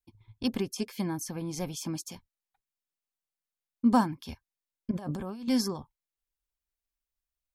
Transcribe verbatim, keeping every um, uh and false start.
и прийти к финансовой независимости. Банки. Добро или зло?